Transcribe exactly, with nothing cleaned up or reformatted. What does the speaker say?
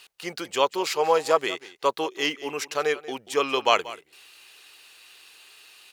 কিন্তু যত সময় যাবে তত এই অনুষ্ঠানের ঔজ্জ্বল্য বাড়বে।